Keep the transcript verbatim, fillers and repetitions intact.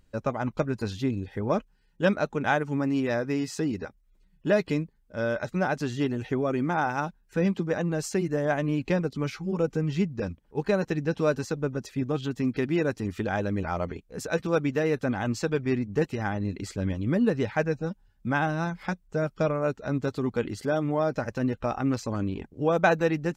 طبعا قبل تسجيل الحوار لم أكن أعرف من هي هذه السيدة، لكن أثناء تسجيل الحوار معها فهمت بأن السيدة يعني كانت مشهورة جدا، وكانت ردتها تسببت في ضجة كبيرة في العالم العربي. سألتها بداية عن سبب ردتها عن الإسلام، يعني ما الذي حدث معها حتى قررت أن تترك الإسلام وتعتنق النصرانية. وبعد ردتها